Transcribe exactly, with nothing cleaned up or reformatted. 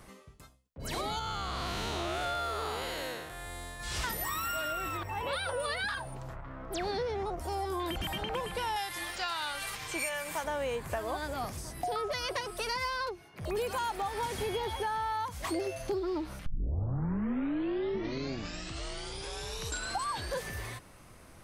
바다 위에 있다고? 맞아. 전생에서 기다려! 우리가 먹어주겠어!